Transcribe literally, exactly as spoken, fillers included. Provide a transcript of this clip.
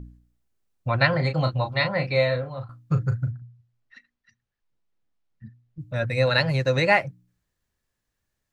Một nắng là chỉ có mực một nắng này kia đúng không? Ờ, tự nhiên một nắng là như tôi biết ấy.